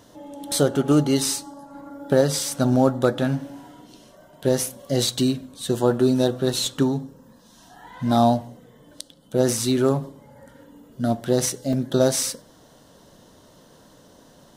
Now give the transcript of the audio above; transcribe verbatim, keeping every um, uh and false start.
So to do this, press the mode button, press H D. So for doing that, press two. Now press zero. Now press M plus.